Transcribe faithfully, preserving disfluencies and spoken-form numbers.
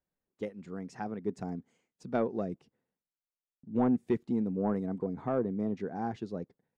getting drinks, having a good time. It's about like one fifty in the morning, and I'm going hard, and manager Ash is like,